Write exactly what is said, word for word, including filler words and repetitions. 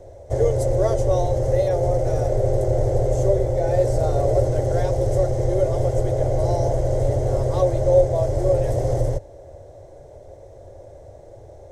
Doing some brush hauling today. I wanted to show you guys uh, what the grapple truck can do and how much we can haul and uh, how we go about doing it.